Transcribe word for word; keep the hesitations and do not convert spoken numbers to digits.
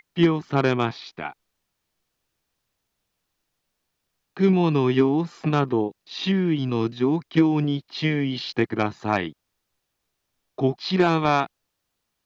表されました。雲の様子など周囲の状況に注意してください。こちらは